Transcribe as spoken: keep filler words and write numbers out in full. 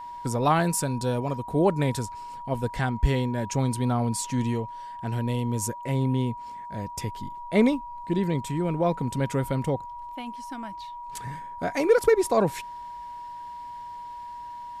His Alliance, and uh, one of the coordinators of the campaign uh, joins me now in studio, and her name is Amy uh, Teki. Amy, good evening to you and welcome to Metro F M Talk. Thank you so much. Uh, Amy, let's maybe start off